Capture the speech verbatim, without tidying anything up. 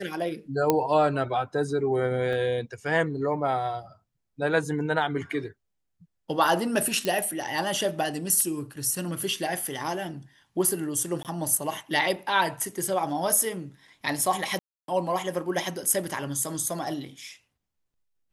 عليا. اللي هو اه انا بعتذر، وانت فاهم اللي هو ما انا لازم ان انا اعمل كده. وبعدين ما فيش لاعب في الع- يعني انا شايف بعد ميسي وكريستيانو ما فيش لاعب في العالم وصل اللي وصله محمد صلاح. لاعب قعد ست سبع مواسم، يعني صلاح لحد اول ما راح ليفربول لحد دلوقتي ثابت على مستوى، مستوى ما قلش.